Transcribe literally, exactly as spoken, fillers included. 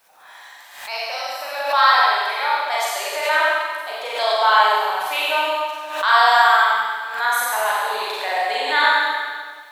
Θέλω πάρα πολύ καιρό, πες το ήθελα και το πάρα ήθελα να φύγω, αλλά να είσαι καλά.